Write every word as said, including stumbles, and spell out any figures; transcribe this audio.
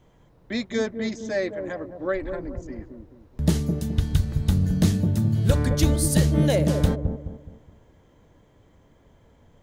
Be good, be safe, and have a great hunting season. Look at you sitting there.